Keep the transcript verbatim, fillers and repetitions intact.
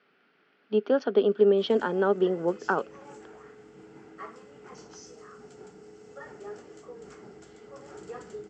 Details of the implementation are now being worked out.